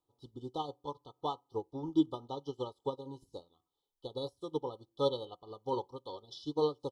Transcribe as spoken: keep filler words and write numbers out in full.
possibilità e porta a quattro punti il vantaggio sulla squadra nissena, che adesso, dopo la vittoria della Pallavolo Crotone, scivola al terzo